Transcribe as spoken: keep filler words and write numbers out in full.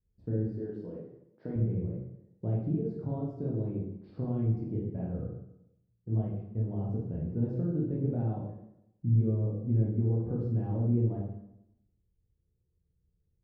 very seriously. Train daily. Like, he is constantly trying to get better in, like, in lots of things. And I started to think about your, you know, your personality and, like,